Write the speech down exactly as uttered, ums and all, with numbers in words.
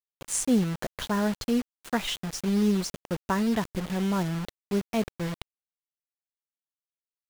It seemed that clarity, freshness and music were bound up in her mind with Edward.